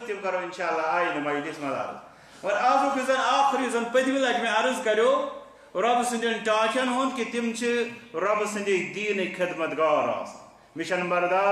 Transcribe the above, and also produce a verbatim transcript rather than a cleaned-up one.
तम करो इंशाअल्लाह आइंद मजलिस मज अर्ज और आज जन आखिरी जन पदवी लज में अर्ज करो रब सदन टाचन हुंद कि तिम रब सद दीन खिदमतगार मिशन बरदार